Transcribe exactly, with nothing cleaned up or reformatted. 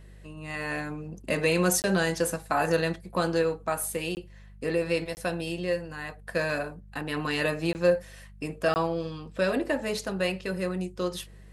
É, é bem emocionante essa fase. Eu lembro que quando eu passei, eu levei minha família. Na época, a minha mãe era viva, então foi a única vez também que eu reuni todos